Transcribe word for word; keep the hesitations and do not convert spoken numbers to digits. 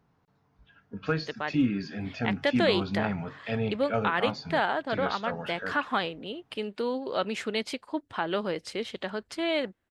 করতে পারি। একটা তো এইটা, এবং আরেকটা ধরো আমার দেখা হয়নি কিন্তু আমি শুনেছি খুব ভালো হয়েছে, সেটা হচ্ছে